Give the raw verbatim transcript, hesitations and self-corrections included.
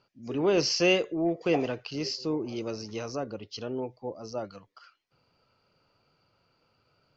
Buri wese w'ukwemera Kristo yibaza igihe azagarukira n'uko azagaruka.